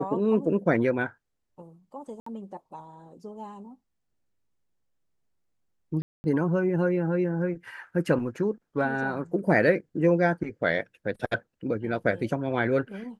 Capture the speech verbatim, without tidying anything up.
có cũng có cũng khỏe nhiều mà. ừ, có một thời gian mình tập uh, yoga đó. Thì nó hơi hơi hơi hơi hơi chậm một chút Hơi và giỏi. cũng khỏe đấy, yoga thì khỏe khỏe thật, bởi vì là khỏe từ Ok, trong ra ngoài luôn. đúng rồi.